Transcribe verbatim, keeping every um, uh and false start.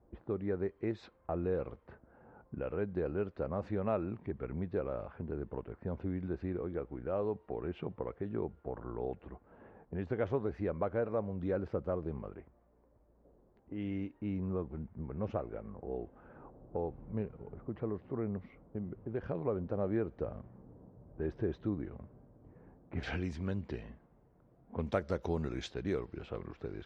Historia de EsAlert, la red de alerta nacional que permite a la gente de Protección Civil decir, oiga, cuidado por eso, por aquello o por lo otro. En este caso decían, va a caer la mundial esta tarde en Madrid. Y, y no, no salgan. O, o mira, escucha los truenos. He dejado la ventana abierta de este estudio, que felizmente contacta con el exterior. Ya saben ustedes